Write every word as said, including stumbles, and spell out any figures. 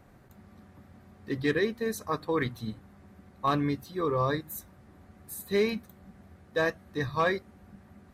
The greatest authority on meteorites stated that the height